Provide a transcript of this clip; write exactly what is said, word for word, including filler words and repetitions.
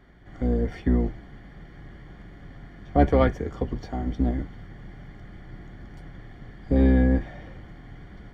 uh, fuel. So I had to light it a couple of times now. Uh,